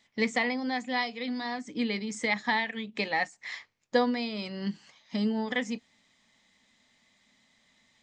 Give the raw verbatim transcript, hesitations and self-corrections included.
le salen unas lágrimas y le dice a Harry que las tome en, en un recipiente